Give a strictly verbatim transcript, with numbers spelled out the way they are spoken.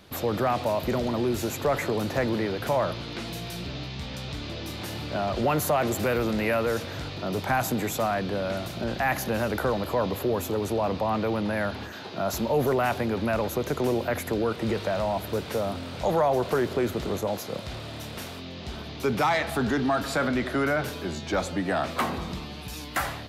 For drop-off, you don't want to lose the structural integrity of the car. Uh, one side was better than the other. Uh, the passenger side, uh, an accident had occurred on the car before, so there was a lot of Bondo in there, uh, some overlapping of metal, so it took a little extra work to get that off. But uh, overall, we're pretty pleased with the results, though. The diet for Goodmark seventy CUDA is just begun.